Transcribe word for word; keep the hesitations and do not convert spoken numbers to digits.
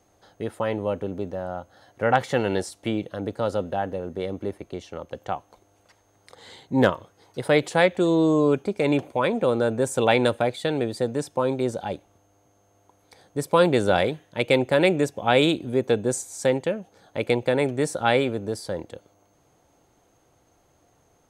we find what will be the reduction in speed, and because of that there will be amplification of the torque. Now, if I try to take any point on the, this line of action, maybe say this point is I, this point is I, I can connect this I with uh, this center, I can connect this I with this center.